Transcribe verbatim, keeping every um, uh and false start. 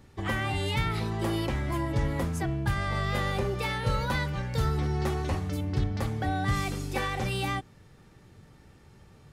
Ayah ibu sepanjang waktu belajar yang